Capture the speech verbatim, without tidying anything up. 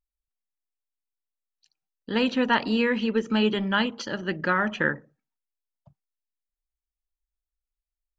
Later that year he was made a Knight of the Garter.